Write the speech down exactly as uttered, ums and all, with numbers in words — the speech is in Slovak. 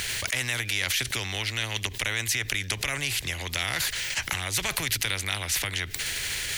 energie a všetkého možného do prevencie pri dopravných nehodách. A zopakuj to teraz nahlas fakt, že